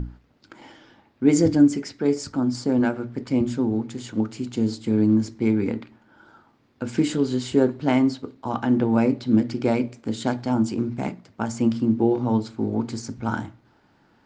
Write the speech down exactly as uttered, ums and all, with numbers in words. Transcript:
Residents expressed concern over potential water shortages during this period. Officials assured plans are underway to mitigate the shutdown's impact by sinking boreholes for water supply.